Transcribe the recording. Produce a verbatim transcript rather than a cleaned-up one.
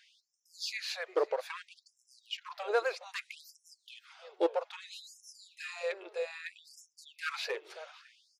si se proporcionan oportunidades de oportunidades de, de, de